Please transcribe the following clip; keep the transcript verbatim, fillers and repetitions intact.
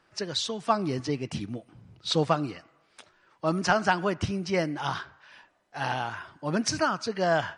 这个说方言这个题目，说方言，我们常常会听见啊，呃，我们知道这个